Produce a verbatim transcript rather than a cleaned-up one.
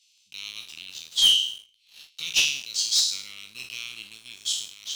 dávat rýzec. Kačenka se stará, nedáli nový hospodář